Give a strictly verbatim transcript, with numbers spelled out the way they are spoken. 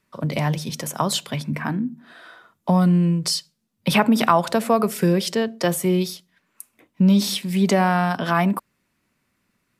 und ehrlich ich das aussprechen kann. Und ich habe mich auch davor gefürchtet, dass ich nicht wieder reinkomme